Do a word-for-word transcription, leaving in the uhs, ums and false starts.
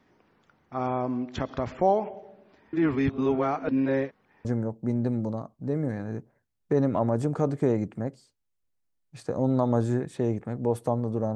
Um, chapter four. Yok bindim buna demiyor yani. Benim amacım Kadıköy'e gitmek. İşte onun amacı şeye gitmek. Bostan'da duran